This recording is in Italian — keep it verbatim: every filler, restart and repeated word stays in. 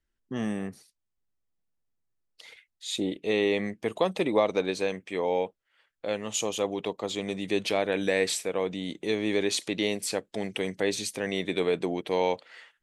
Mh. Sì, ehm, per quanto riguarda ad esempio, ehm, non so se hai avuto occasione di viaggiare all'estero, di, ehm, vivere esperienze appunto in paesi stranieri dove hai dovuto